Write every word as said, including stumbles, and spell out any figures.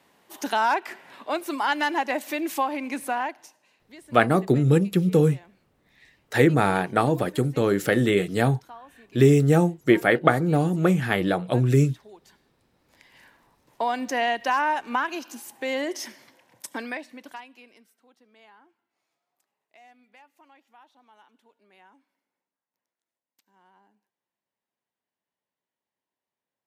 Và nó cũng mến chúng tôi. Thế mà nó và chúng tôi phải lìa nhau. Lìa nhau vì phải bán nó mới hài lòng ông Liên.